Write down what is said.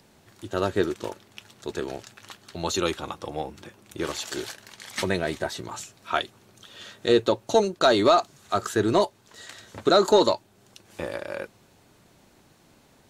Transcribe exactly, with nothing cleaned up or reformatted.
いただけるととても面白いかなと思うんで、よろしくお願いいたします。はい。えっと、今回はアクセルのプラグコード、え